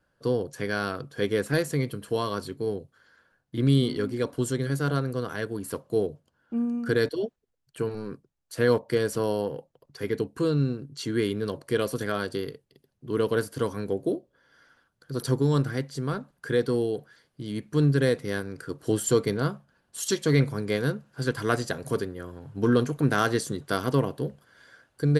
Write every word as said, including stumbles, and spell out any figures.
또 제가 되게 사회성이 좀 좋아가지고 이미 음, 여기가 보수적인 회사라는 건 알고 있었고, 음, 그래도 좀 제 업계에서 되게 높은 지위에 있는 업계라서 제가 이제 노력을 해서 들어간 거고, 그래서 적응은 다 했지만 그래도 이 윗분들에 대한 그 보수적이나 수직적인 관계는 사실 달라지지 않거든요. 물론 조금 나아질 수는 있다 하더라도.